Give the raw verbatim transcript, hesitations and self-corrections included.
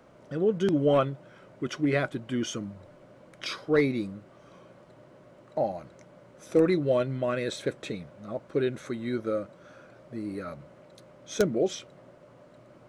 And we'll do one which we have to do some trading on. thirty-one minus fifteen. I'll put in for you the, the um, symbols.